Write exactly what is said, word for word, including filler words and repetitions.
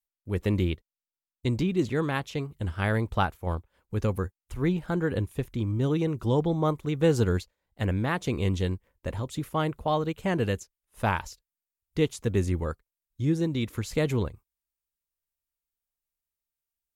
with Indeed. Indeed is your matching and hiring platform with over three hundred fifty million global monthly visitors and a matching engine that helps you find quality candidates fast. Ditch the busy work. Use Indeed for scheduling.